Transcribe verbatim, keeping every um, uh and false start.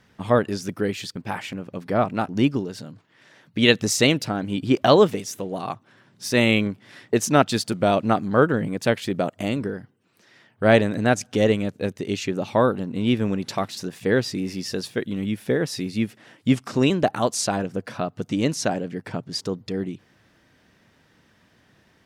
heart is the gracious compassion of, of God, not legalism. But yet at the same time, he, he elevates the law, saying it's not just about not murdering, it's actually about anger, right? And and that's getting at, at the issue of the heart. And, and even when he talks to the Pharisees, he says, you know, you Pharisees, you've you've cleaned the outside of the cup, but the inside of your cup is still dirty.